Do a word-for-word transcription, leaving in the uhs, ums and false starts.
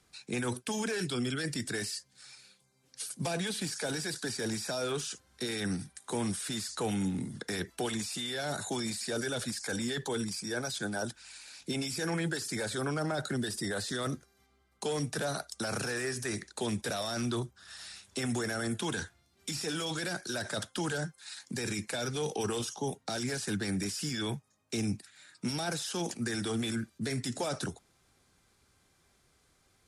En octubre del dos mil veintitrés, varios fiscales especializados eh, con, fis, con eh, Policía Judicial de la Fiscalía y Policía Nacional inician una investigación, una macroinvestigación contra las redes de contrabando en Buenaventura. Y se logra la captura de Ricardo Orozco, alias El Bendecido, en marzo del dos mil veinticuatro.